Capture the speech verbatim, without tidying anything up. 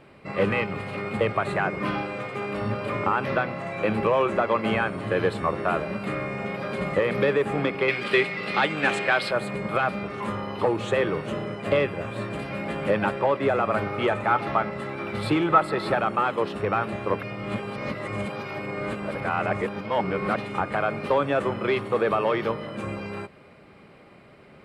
Enenos e paxados. Andan en rolda agoniante desnortada. E en vez de fume quente, hai nas casas ratos, couselos, edras. E na codia labrantía campan silvas e xaramagos que van trocando. Vergara que nome a carantoña dun rito de baloiro